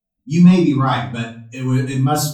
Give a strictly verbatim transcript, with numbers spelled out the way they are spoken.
You may be right, but it, w- it must